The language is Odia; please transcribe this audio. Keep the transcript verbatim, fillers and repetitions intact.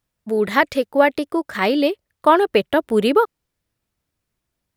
ବୁଢ଼ା ଠେକୁଆଟିକୁ ଖାଇଲେ କ'ଣ ପେଟ ପୂରିବ?